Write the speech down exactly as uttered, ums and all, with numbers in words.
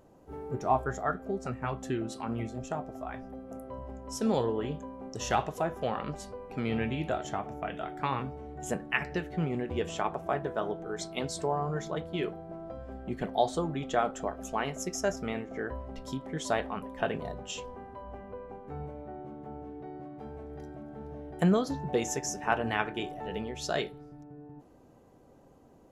which offers articles and how-tos on using Shopify. Similarly, the Shopify forums, community dot shopify dot com, is an active community of Shopify developers and store owners like you. You can also reach out to our Client Success Manager to keep your site on the cutting edge. And those are the basics of how to navigate editing your site.